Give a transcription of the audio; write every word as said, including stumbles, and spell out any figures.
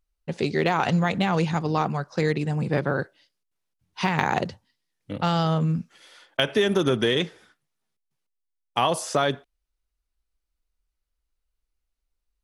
to figure it out. And right now we have a lot more clarity than we've ever had. Yeah. Um, At the end of the day, outside